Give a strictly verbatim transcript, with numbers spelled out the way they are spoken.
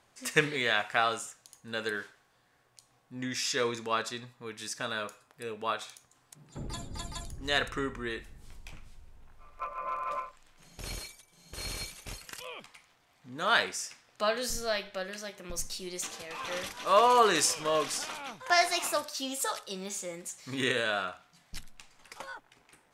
Yeah, Kyle's another new show he's watching, which is kind of gonna watch not appropriate. Nice. Butters is like Butters like the most cutest character. Holy smokes! Butters like so cute, so innocent. Yeah.